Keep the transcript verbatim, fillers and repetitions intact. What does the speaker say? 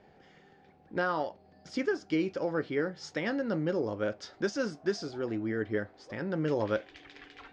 Now, see this gate over here? Stand in the middle of it. This is this is really weird here. Stand in the middle of it.